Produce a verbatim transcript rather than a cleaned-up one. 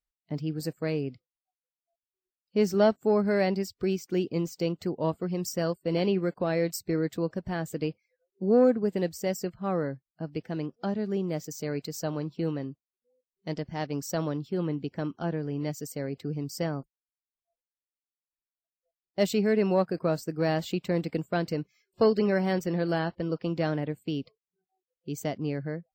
and he was afraid. His love for her and his priestly instinct to offer himself in any required spiritual capacity warred with an obsessive horror of becoming utterly necessary to someone human, and of having someone human become utterly necessary to himself. As she heard him walk across the grass, she turned to confront him, folding her hands in her lap and looking down at her feet. He sat near her,